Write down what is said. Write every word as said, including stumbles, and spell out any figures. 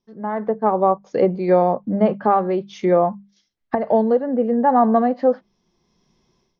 Nerede kahvaltı ediyor, ne kahve içiyor? Hani onların dilinden anlamaya çalış